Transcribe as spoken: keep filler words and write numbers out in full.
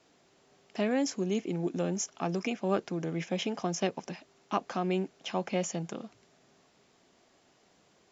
parents who live in Woodlands are looking forward to the refreshing concept of the upcoming childcare centre